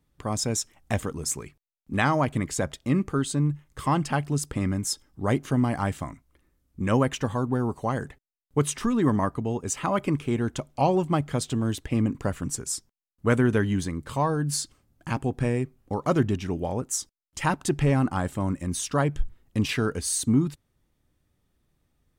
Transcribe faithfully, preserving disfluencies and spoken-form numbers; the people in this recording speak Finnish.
process effortlessly. Now I can accept in-person, contactless payments right from my iPhone. No extra hardware required. What's truly remarkable is how I can cater to all of my customers' payment preferences. Whether they're using cards, Apple Pay, or other digital wallets, Tap to Pay on iPhone and Stripe ensure a smooth